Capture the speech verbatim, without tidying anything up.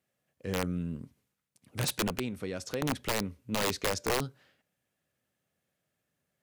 Øhm, hvad spænder ben for jeres træningsplan, når I skal afsted?